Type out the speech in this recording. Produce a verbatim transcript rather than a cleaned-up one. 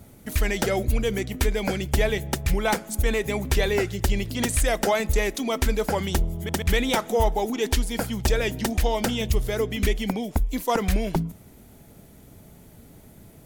You friend of yo, who they make you play the money, galley. Mula, spend it then with galley, kini kini say call and tell too much plenty for me. Many are call, but we they choosing few. Jelly, you, haul me and Trofero be making move in for the moon.